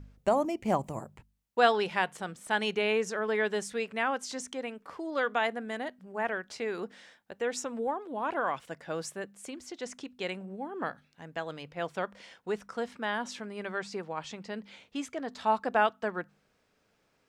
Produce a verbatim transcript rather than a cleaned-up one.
Bellamy Palethorpe. Well, we had some sunny days earlier this week. Now it's just getting cooler by the minute, wetter too. But there's some warm water off the coast that seems to just keep getting warmer. I'm Bellamy Palethorpe with Cliff Mass from the University of Washington. He's going to talk about the re-